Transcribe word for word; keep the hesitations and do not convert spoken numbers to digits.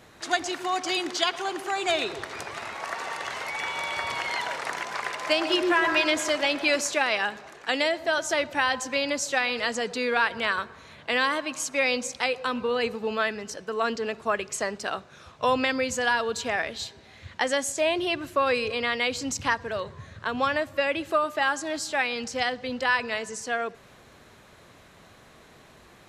twenty fourteen, Jacqueline Freeney. Thank you, Prime Minister. Thank you, Australia. I never felt so proud to be an Australian as I do right now, and I have experienced eight unbelievable moments at the London Aquatic Centre, all memories that I will cherish. As I stand here before you in our nation's capital, I'm one of thirty-four thousand Australians who have been diagnosed with cerebral